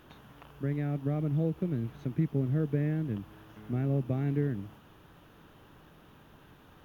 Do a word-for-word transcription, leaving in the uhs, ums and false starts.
bring out Robin Holcomb and some people in her band, and Milo Binder, and